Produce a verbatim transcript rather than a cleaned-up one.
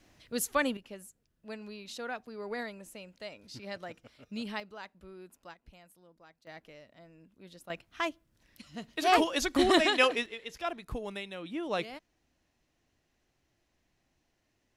It was funny because when we showed up, we were wearing the same thing. She had like knee-high black boots, black pants, a little black jacket, and we were just like, "Hi." Is it cool? Is it cool when they know? It, it's got to be cool when they know you. Like, yeah.